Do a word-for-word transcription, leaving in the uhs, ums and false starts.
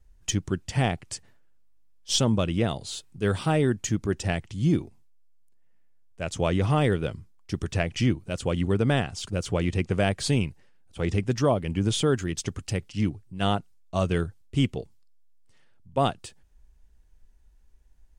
to protect somebody else. They're hired to protect you. That's why you hire them, to protect you. That's why you wear the mask. That's why you take the vaccine. That's why you take the drug and do the surgery. It's to protect you, not other people. But